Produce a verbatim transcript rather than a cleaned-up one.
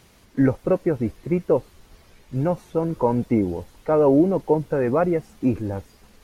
Los propios distritos no son contiguos, cada uno consta de varias islas.